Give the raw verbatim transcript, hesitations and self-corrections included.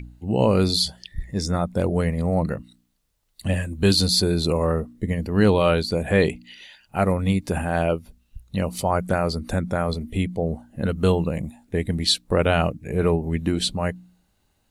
was is not that way any longer. And businesses are beginning to realize that, hey, I don't need to have, you know, five thousand, ten thousand people in a building. They can be spread out. It'll reduce my